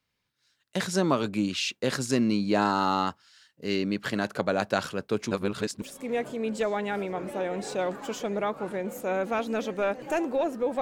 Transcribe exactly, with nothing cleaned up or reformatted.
איך זה מרגיש? איך זה nija מבחינת קבלת ההחלטות שהוא מקבל? Wszystkim jakimi działaniami mam zająć się w przyszłym roku, więc ważne, żeby ten głos był